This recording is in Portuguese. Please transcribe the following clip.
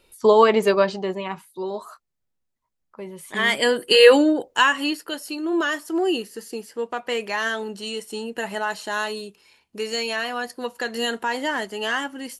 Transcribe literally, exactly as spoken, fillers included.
Flores, eu gosto de desenhar flor, coisa Ah, assim. eu, eu arrisco assim no máximo isso, assim, se for pra pegar um dia assim pra relaxar e desenhar, eu acho que eu vou ficar desenhando paisagem, árvores,